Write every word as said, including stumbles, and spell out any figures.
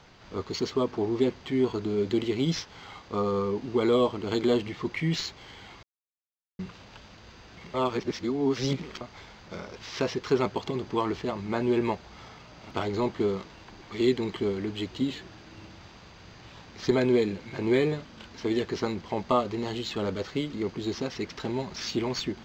euh, que ce soit pour l'ouverture de, de l'iris euh, ou alors le réglage du focus. Alors, euh, ça c'est très important de pouvoir le faire manuellement. Par exemple, vous voyez donc l'objectif, c'est manuel. Manuel, ça veut dire que ça ne prend pas d'énergie sur la batterie et en plus de ça c'est extrêmement silencieux.